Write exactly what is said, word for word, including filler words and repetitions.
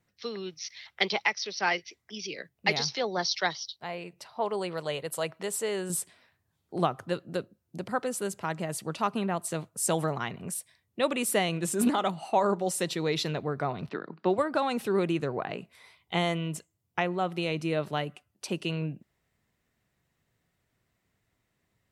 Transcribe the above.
foods and to exercise easier. Yeah. I just feel less stressed. I totally relate. It's like, this is, look, the the the purpose of this podcast, we're talking about sil- silver linings. Nobody's saying this is not a horrible situation that we're going through, but we're going through it either way. And I love the idea of like taking